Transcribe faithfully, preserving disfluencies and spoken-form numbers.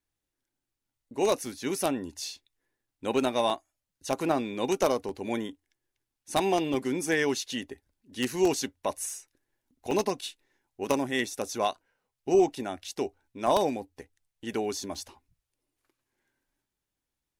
ごがつじゅうさんにち、信長は嫡男信忠と共にさんまんの軍勢を率いて岐阜を出発。この時、織田の兵士たちは大きな木と縄を持って移動しました。